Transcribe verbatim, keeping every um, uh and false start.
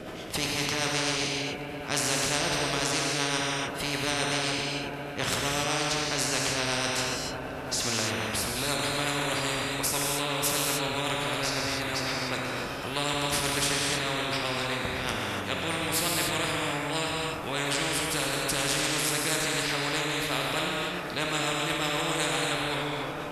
في كتابه الزكاة، وما زلنا في باب إخراج الزكاة. بسم الله بسم الله الرحمن الرحيم، وصلى الله وسلم وبارك على نبينا محمد. اللهم اغفر لشيخنا وللحاضرين. يقول المصنف رحمه الله: ويجوز تأجيل الزكاة لحولين فأقل لما لما روي عن